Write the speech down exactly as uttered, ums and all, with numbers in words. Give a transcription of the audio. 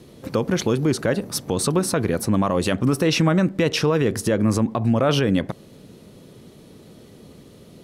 то пришлось бы искать способы согреться на морозе. В настоящий момент пять человек с диагнозом обморожения